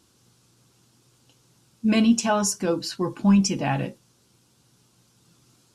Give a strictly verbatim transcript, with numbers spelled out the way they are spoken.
Many telescopes were pointed at it.